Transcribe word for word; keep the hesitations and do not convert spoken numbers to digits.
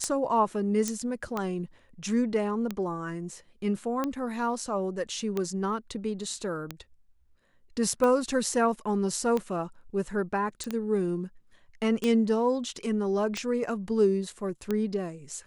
So often Missus McLean drew down the blinds, informed her household that she was not to be disturbed, disposed herself on the sofa with her back to the room, and indulged in the luxury of blues for three days.